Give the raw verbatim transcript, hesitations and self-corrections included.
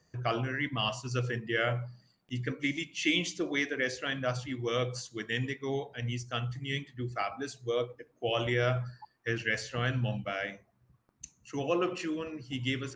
culinary masters of India. He completely changed the way the restaurant industry works with Indigo, and he's continuing to do fabulous work at Qualia, his restaurant in Mumbai. Through all of June, he gave us